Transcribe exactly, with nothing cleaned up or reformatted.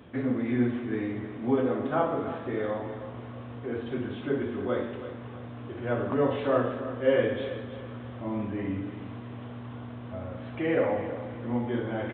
The reason we use the wood on top of the scale is to distribute the weight. If you have a real sharp edge on the uh, scale, you won't get an accurate